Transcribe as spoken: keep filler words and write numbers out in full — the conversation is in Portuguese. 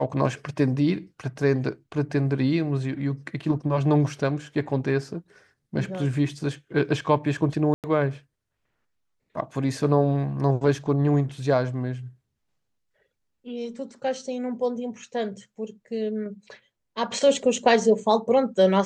ao que nós pretendir, pretende, pretenderíamos e, e o- aquilo que nós não gostamos que aconteça, mas pelos Exato. vistos as, as cópias continuam iguais. Pá, por isso eu não, não vejo com nenhum entusiasmo mesmo. E tu tocaste aí num ponto importante, porque hum, há pessoas com as quais eu falo, pronto, da nossa